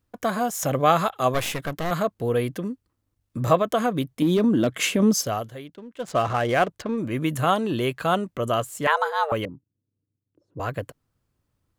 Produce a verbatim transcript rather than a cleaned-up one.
अतः सर्वाः आवश्यकताः पूरयितुं, भवतः वित्तीयं लक्ष्यं साधयितुं च साहाय्यार्थं विविधान् लेखान् प्रदास्यामः वयम्। स्वागतम्।